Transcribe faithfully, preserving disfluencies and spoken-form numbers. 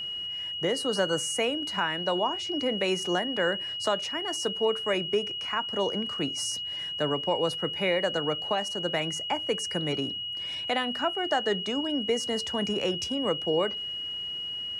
This was at the same time the Washington-based lender saw China's support for a big capital increase. The report was prepared at the request of the bank's ethics committee. It uncovered that the Doing Business twenty eighteen report